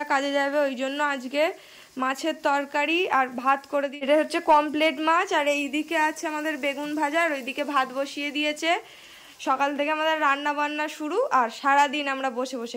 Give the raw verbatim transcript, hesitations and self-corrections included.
কাজে যাবে, ওই জন্য আজকে মাছের তরকারি আর ভাত করে দিই। এটা হচ্ছে কমপ্লেট মাছ, আর এইদিকে আছে আমাদের বেগুন ভাজা, আর ওইদিকে ভাত বসিয়ে দিয়েছে। সকাল থেকে আমাদের রান্না বান্না শুরু, আর সারাদিন আমরা বসে বসে